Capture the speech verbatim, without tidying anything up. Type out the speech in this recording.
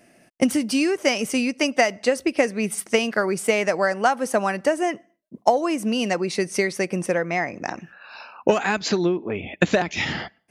And so do you think, so you think that just because we think or we say that we're in love with someone, it doesn't always mean that we should seriously consider marrying them? Well, absolutely. In fact,